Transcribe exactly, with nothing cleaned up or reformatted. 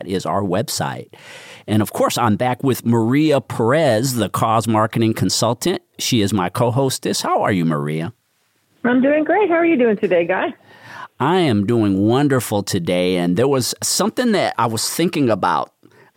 is our website. And of course, I'm back with Maria Perez, the Cause Marketing Consultant. She is my co-hostess. How are you, Maria? I'm doing great. How are you doing today, Guy? I am doing wonderful today. And there was something that I was thinking about